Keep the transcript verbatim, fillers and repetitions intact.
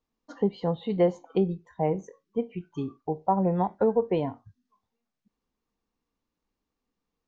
Circonscription Sud-Est élit treize députés au Parlement européen.